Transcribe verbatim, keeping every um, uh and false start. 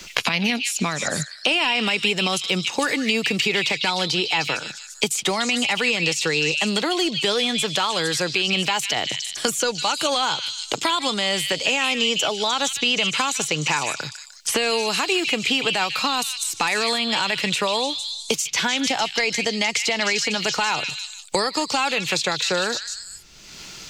Finance smarter. A I might be the most important new computer technology ever. It's storming every industry, and literally billions of dollars are being invested. So buckle up. The problem is that A I needs a lot of speed and processing power. So how do you compete without costs spiraling out of control? It's time to upgrade to the next generation of the cloud. Oracle Cloud Infrastructure,